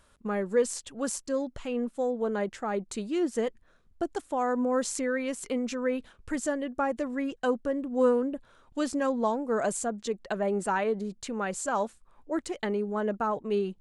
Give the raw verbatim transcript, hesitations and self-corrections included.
My wrist was still painful when I tried to use it, but the far more serious injury presented by the reopened wound was no longer a subject of anxiety to myself or to anyone about me.